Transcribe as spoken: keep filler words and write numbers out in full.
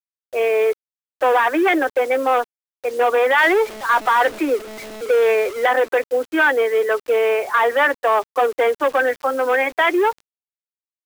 Eh, todavía no tenemos eh, novedades a partir de las repercusiones de lo que Alberto consensó con el Fondo Monetario.